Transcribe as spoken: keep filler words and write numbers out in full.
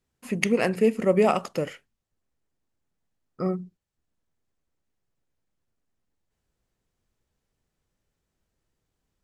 في الجيوب الأنفية في الربيع أكتر. اه.